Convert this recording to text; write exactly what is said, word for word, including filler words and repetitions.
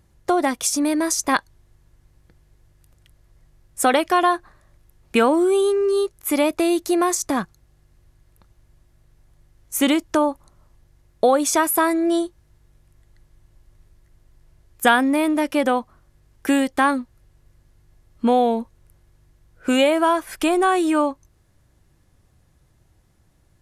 と抱きしめました。それから病院に連れて行きました。するとお医者さんに、残念だけどクータン、もう笛は吹けないよ